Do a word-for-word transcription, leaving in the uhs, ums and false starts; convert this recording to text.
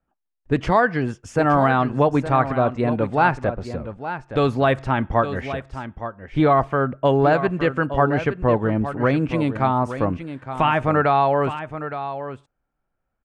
The charges center the charges around what we talked about at the end of last episode, those lifetime partnerships. Those lifetime partnerships. He offered eleven he different offered partnership eleven programs, different partnership ranging programs, in cost from five hundred dollars